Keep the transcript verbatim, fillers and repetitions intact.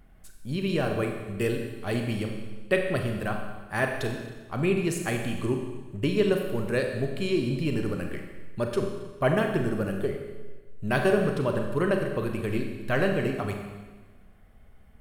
EVRY, del, IBM, tech Mahindra, Airtel, Amadeus ID group, DLF போன்ற முக்கிய இந்திய நிறுவனங்கள் மற்றும் பன்னாட்டு நிறுவனங்கள் நகரம் மற்றும் அதன் புறநகர் பகுதிகளில் தளங்களை அமைத்துள்ளன.